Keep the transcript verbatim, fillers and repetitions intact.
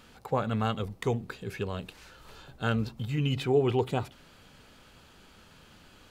quite an amount of gunk, if you like, and you need to always look after